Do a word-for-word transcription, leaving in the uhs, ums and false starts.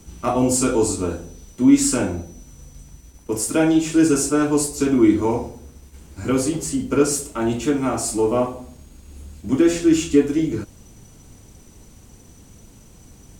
A on se ozve, tu jsem. Odstraníš-li ze svého středu jho, hrozící prst a ničemná slova, budeš-li štědrý k